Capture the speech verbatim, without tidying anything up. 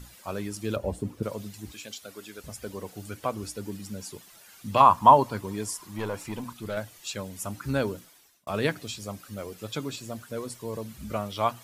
ale jest wiele osób, które od dwa tysiące dziewiętnastego roku wypadły z tego biznesu. Ba, mało tego, jest wiele firm, które się zamknęły. Ale jak to się zamknęły? Dlaczego się zamknęły, skoro branża